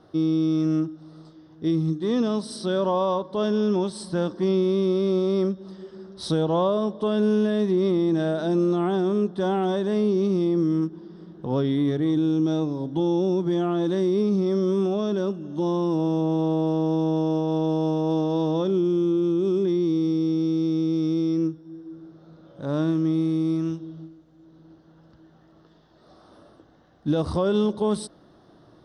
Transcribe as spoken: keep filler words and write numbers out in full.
اهدنا الصراط المستقيم صراط الذين أنعمت عليهم غير المغضوب عليهم ولا الضالين آمين. لخلق